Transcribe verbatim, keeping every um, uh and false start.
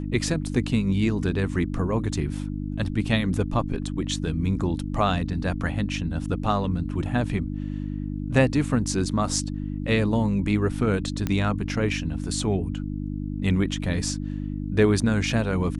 except the king yielded every prerogative, and became the puppet which the mingled pride and apprehension of the Parliament would have him, their differences must ere long be referred to the arbitration of the sword, in which case there was no shadow of